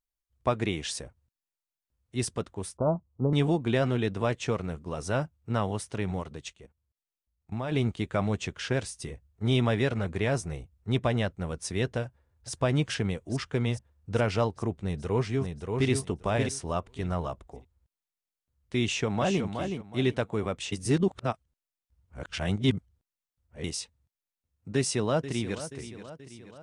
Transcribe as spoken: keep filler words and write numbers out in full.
Погреешься». Из-под куста на него глянули два черных глаза на острой мордочке. Маленький комочек шерсти, неимоверно грязный, непонятного цвета, с поникшими ушками, дрожал крупной дрожью, переступая с лапки на лапку. «Ты еще маленький, маленький или такой вообще дедук?» «Акшанди». «До села три версты».